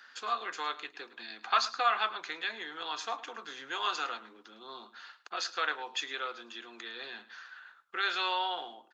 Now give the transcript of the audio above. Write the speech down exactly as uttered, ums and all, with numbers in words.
수학을 좋아했기 때문에 파스칼 하면 굉장히 유명한, 수학적으로도 유명한 사람이거든. 파스칼의 법칙이라든지 이런 게. 그래서